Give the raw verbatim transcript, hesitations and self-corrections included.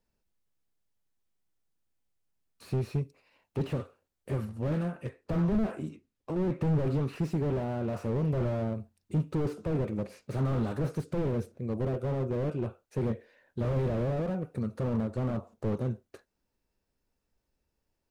Sí, sí. De hecho, es buena, es tan buena y hoy tengo aquí en físico la, la segunda, la Into the Spider-Verse. O sea, no, la Cross the Spider-Verse. Tengo puras ganas de verla. Así que la voy a ir a ver ahora porque me entró una gana potente.